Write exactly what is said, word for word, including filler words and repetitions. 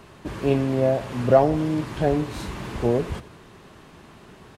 in a brown trench coat.